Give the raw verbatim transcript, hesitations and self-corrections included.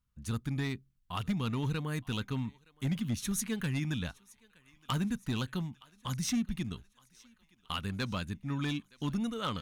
വജ്രത്തിന്റെ അതിമനോഹരമായ തിളക്കം എനിക്ക് വിശ്വസിക്കാൻ കഴിയുന്നില്ല. അതിന്റെ തിളക്കം അതിശയിപ്പിക്കുന്നു. അതെന്റെ ബജറ്റിനുള്ളിൽ ഒതുങ്ങുന്നതാണ്.